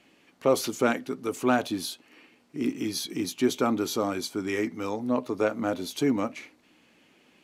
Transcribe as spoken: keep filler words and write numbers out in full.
plus the fact that the flat is is is just undersized for the eight mil. Not that that matters too much.